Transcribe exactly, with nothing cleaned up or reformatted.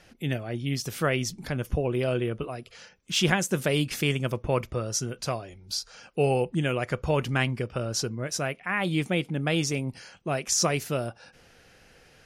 you know, I used the phrase kind of poorly earlier, but like she has the vague feeling of a pod person at times, or, you know, like a pod manga person where it's like, ah, you've made an amazing like cipher